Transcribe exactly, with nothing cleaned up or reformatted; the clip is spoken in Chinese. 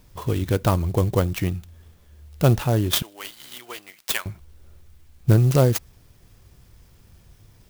和一个大满贯冠军，但她也是唯一一位女将能在